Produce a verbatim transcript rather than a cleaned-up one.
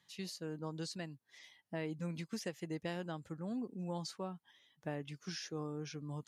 dans deux semaines. Euh, et donc du coup, ça fait des périodes un peu longues où en soi, bah du coup, je, je me retrouve